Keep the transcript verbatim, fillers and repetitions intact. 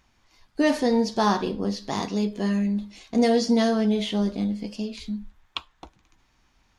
Griffin's body was badly burned, and there was no initial identification.